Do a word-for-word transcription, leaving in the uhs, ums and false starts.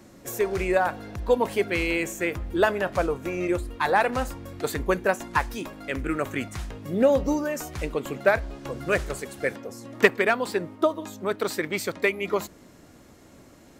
seguridad como G P S, láminas para los vidrios, alarmas, los encuentras aquí en Bruno Fritz. No dudes en consultar con nuestros expertos. Te esperamos en todos nuestros servicios técnicos